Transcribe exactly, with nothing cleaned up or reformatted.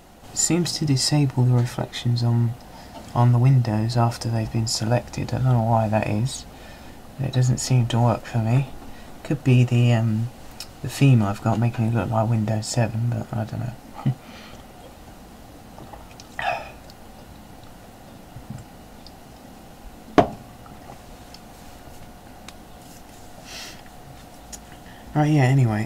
It seems to disable the reflections on on the windows after they've been selected. I don't know why that is. It doesn't seem to work for me. Could be the um, the theme I've got making it look like Windows seven, but I don't know. Right, yeah, anyway.